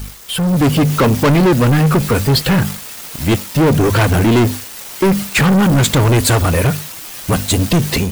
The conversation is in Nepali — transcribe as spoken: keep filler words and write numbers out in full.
सौदेखि कम्पनीले बनाएको प्रतिष्ठा वित्तीय धोखाधडीले एक क्षणमा नष्ट हुनेछ भनेर म चिन्तित थिएँ।